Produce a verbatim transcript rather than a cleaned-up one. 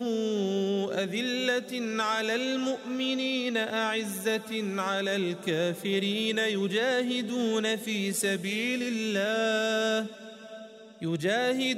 أذلة على المؤمنين أعزة على الكافرين يجاهدون في سبيل الله يجاهدون